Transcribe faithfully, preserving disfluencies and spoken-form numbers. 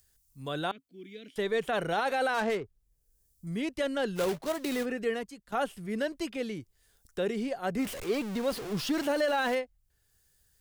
मला कुरिअर सेवेचा राग आला आहे. मी त्यांना लवकर डिलिव्हरी देण्याची खास विनंती केली, तरीही आधीच एक दिवस उशीर झालेला आहे!